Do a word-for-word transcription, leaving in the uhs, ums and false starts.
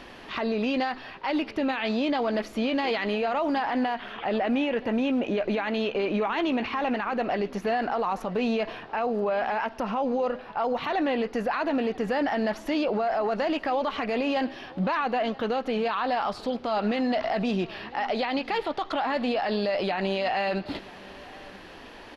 المحللين الاجتماعيين والنفسيين يعني يرون أن الأمير تميم يعني يعاني من حالة من عدم الاتزان العصبي أو التهور أو حالة من عدم الاتزان النفسي، وذلك وضح جليا بعد انقضاضه على السلطة من أبيه. يعني كيف تقرأ هذه يعني